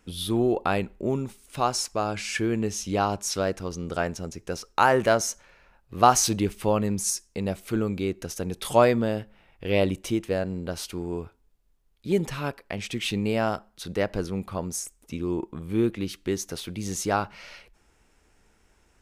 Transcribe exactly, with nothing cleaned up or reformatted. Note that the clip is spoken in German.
so ein unfassbar schönes Jahr zweitausenddreiundzwanzig, dass all das, was du dir vornimmst, in Erfüllung geht, dass deine Träume Realität werden, dass du jeden Tag ein Stückchen näher zu der Person kommst, die du wirklich bist, dass du dieses Jahr